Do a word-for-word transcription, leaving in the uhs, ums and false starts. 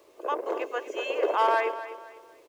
म पुगेपछि